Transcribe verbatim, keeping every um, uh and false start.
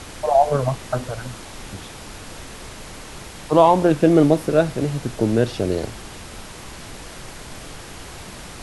طول عمر مصر مثلا. طول عمر الفيلم المصري رايح في ناحية الكوميرشال يعني.